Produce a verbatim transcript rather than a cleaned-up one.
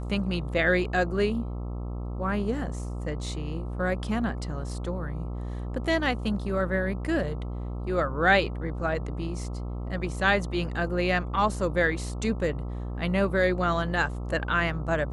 think me very ugly?" "Why, yes," said she, "for I cannot tell a story. But then I think you are very good." "You are right," replied the beast, "and besides being ugly, I am also very stupid. I know very well enough that I am but a